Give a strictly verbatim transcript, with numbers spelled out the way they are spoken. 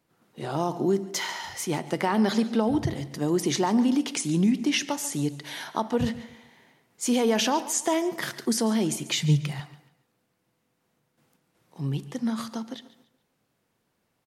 Ja, gut. Sie hätten gerne ein bisschen geplaudert, weil es war langweilig, nichts ist passiert. Aber sie haben an Schatz gedacht und so haben sie geschwiegen. Um Mitternacht aber